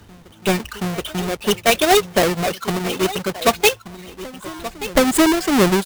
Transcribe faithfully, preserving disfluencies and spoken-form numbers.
don't come between their teeth regularly, so most commonly we think of flossing. Pensemos en el uso